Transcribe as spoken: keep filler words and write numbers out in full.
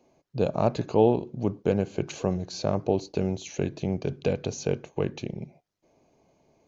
The article would benefit from examples demonstrating the dataset weighting.